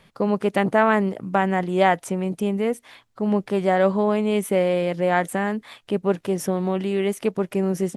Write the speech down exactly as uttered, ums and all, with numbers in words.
como que tanta ban- banalidad, ¿sí me entiendes? Como que ya los jóvenes se realzan que porque somos libres, que porque nos